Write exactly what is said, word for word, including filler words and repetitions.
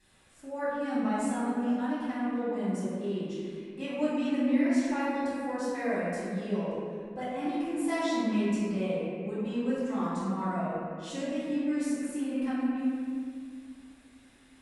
For him, by some of the unaccountable whims of age, it would be the merest trifle to force Pharaoh to yield, but any concession made today would be withdrawn tomorrow, should the Hebrews succeed in coming